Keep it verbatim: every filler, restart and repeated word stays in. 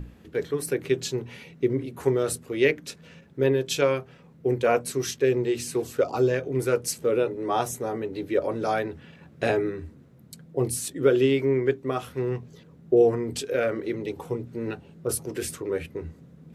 bei Klosterkitchen eben E-Commerce Projektmanager und da zuständig so für alle umsatzfördernden Maßnahmen, die wir online ähm, uns überlegen, mitmachen und ähm, eben den Kunden was Gutes tun möchten.